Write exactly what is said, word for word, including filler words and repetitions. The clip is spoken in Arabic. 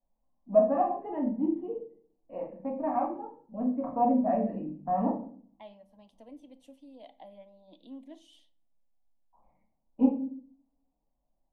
بس انا ممكن اديكي آه، فكره عامه وانتي اختاري انت عايزه ايه، فاهمه؟ ايوه فهماكي. طب انتي بتشوفي آه، يعني انجلش؟